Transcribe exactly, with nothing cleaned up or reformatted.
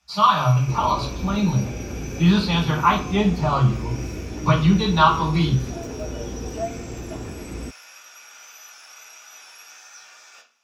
Messiah, but tell us plainly. Jesus answered, I did tell you, but you did not believe.